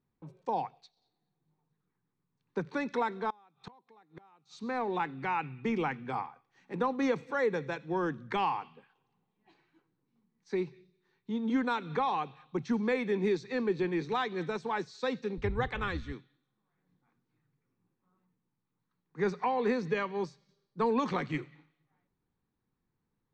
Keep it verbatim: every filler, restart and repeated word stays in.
of thought, to think like God, talk like God, smell like God, be like God. And don't be afraid of that word God. See, you're not God, but you're made in his image and his likeness. That's why Satan can recognize you. Because all his devils don't look like you.